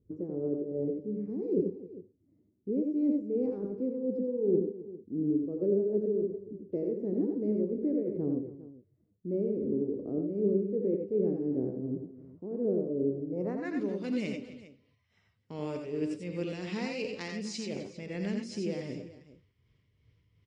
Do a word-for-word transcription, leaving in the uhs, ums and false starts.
अच्छा आवाज कि हाय यस यस मैं आपके वो जो बगल वाला जो टेरेस है ना, मैं वहीं पे बैठा हूँ। मैं मैं वहीं पे बैठ के गाना गा रहा हूँ और मेरा नाम रोहन है। और उसने बोला हाय आई एम सिया, मेरा नाम सिया है।